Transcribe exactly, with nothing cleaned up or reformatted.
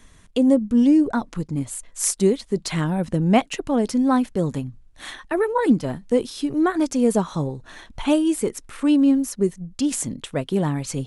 In the blue upwardness stood the tower of the Metropolitan Life Building, a reminder that humanity as a whole pays its premiums with decent regularity.